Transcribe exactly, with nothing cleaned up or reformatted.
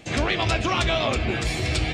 Scream of the Dragon!